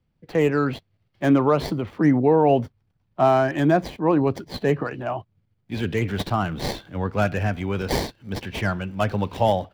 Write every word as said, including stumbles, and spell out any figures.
dictators and the rest of the free world. Uh, and that's really what's at stake right now. These are dangerous times, and we're glad to have you with us, Mister Chairman. Michael McCaul,